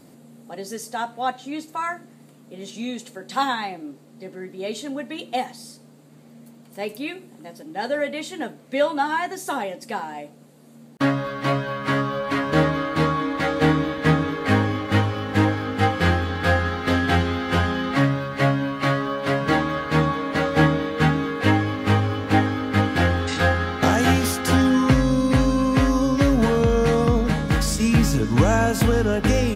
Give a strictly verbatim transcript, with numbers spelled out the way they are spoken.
What is this stopwatch used for? It is used for time. The abbreviation would be S. Thank you, and that's another edition of Bill Nye the Science Guy. Rise when I gave